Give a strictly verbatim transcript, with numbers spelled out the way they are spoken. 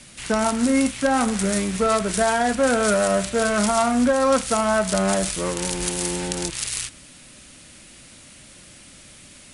Some eat, some drink, brother diverse, the hunger will starve thy soul.